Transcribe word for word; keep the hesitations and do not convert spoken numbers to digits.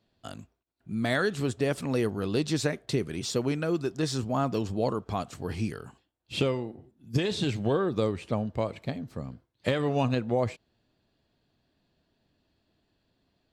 Marriage was definitely a religious activity, so we know that this is why those water pots were here. So this is where those stone pots came from. Everyone had washed